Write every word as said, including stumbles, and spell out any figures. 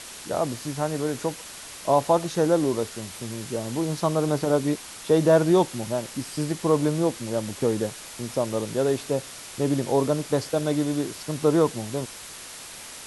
Ya abi siz hani böyle çok afaki şeylerle uğraşıyorsunuz yani. Bu insanların mesela bir şey derdi yok mu? Yani işsizlik problemi yok mu yani bu köyde insanların? Ya da işte ne bileyim organik beslenme gibi bir sıkıntıları yok mu? Değil mi?